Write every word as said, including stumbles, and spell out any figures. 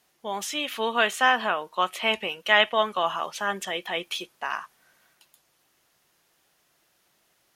黃師傅去沙頭角車坪街幫個後生仔睇跌打